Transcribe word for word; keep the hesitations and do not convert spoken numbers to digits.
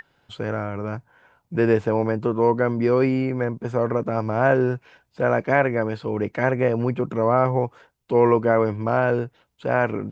No sé, la verdad. Desde ese momento todo cambió y me he empezado a tratar mal. O sea, la carga me sobrecarga de mucho trabajo, todo lo que hago es mal. O sea,